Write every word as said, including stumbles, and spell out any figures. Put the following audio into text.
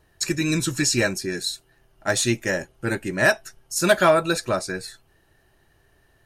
que tinguin suficiències. Així que, per a Quimet, s'han acabat les classes.